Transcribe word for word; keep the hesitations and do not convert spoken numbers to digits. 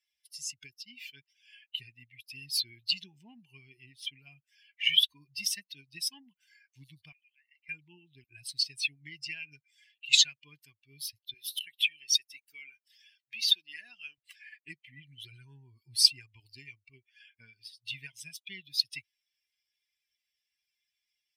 participatif qui a débuté ce dix novembre et cela jusqu'au dix-sept décembre. Vous nous parlerez également de l'association Médiane qui chapeaute un peu cette structure et cette école buissonnière. Et puis nous allons aussi aborder un peu euh, divers aspects de cette école.